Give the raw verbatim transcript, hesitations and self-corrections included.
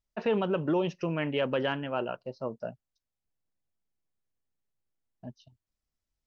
या फिर मतलब ब्लो इंस्ट्रूमेंट या बजाने वाला कैसा होता है? अच्छा।